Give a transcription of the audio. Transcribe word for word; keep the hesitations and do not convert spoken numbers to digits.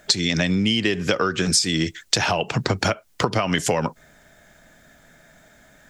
and I needed the urgency to help pro- propel me forward.